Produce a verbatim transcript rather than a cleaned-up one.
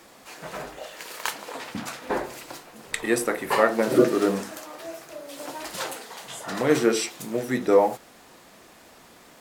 Jest taki fragment, w którym Mojżesz mówi do